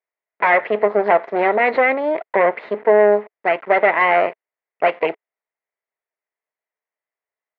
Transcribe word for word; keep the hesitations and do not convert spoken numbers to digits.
are people who helped me on my journey, or people, like, whether I, like, they